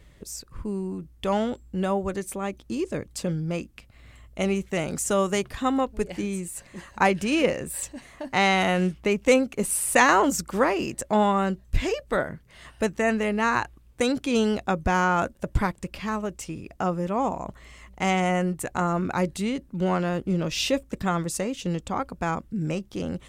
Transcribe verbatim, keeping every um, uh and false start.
who don't know what it's like either to make anything. So they come up with yes. these ideas and they think it sounds great on paper, but then they're not thinking about the practicality of it all. And um, I did want to, you know, shift the conversation to talk about making